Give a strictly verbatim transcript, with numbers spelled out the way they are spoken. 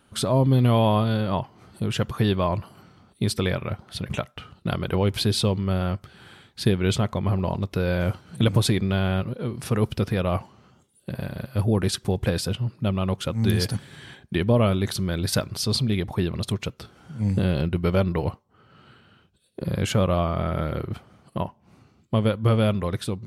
Så, ja, men jag, ja, jag köper skivan, installerar det, så det är klart. Nej, men det var ju precis som eh, Severus snackade om häromdagen, att, eh, eller på sin, eh, för att uppdatera eh, hårddisk på PlayStation, nämner han också att mm, det, det. det är bara liksom en licens som ligger på skivan i stort sett. Mm. Eh, du behöver ändå eh, köra, eh, ja, man behöver ändå liksom